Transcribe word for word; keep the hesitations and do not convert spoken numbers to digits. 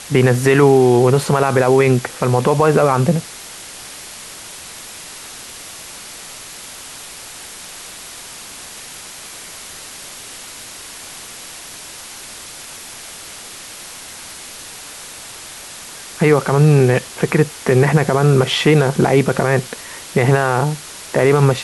بينزلوا نص ملعب بيلعبوا وينج، فالموضوع بايظ قوي عندنا. ايوه كمان فكره ان احنا كمان مشينا لعيبه كمان، يعني احنا تقريبا